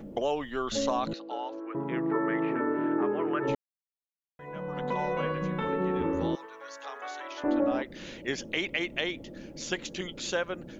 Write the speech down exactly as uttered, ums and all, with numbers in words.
blow your socks off with information. I want to let you know the number to call in if you want to get involved in this conversation tonight is eight eight eight, six two seven,